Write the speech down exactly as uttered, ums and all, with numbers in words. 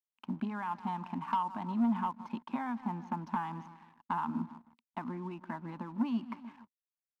can be around him, can help, and even help take care of him sometimes um, every week or every other week.